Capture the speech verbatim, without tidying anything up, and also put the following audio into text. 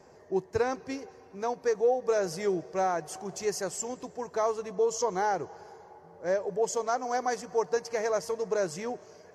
O Trump não pegou o Brasil para discutir esse assunto por causa de Bolsonaro. É, o Bolsonaro não é mais importante que a relação do Brasil